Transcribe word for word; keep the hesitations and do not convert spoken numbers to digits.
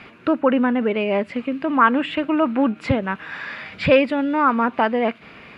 তো পরিমাণে বেড়ে গেছে, কিন্তু মানুষ সেগুলো বুঝছে না। সেই জন্য আমার তাদের এক